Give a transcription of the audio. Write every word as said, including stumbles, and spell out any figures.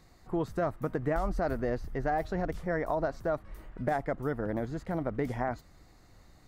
Cool stuff. But the downside of this is I actually had to carry all that stuff back up river, and it was just kind of a big hassle.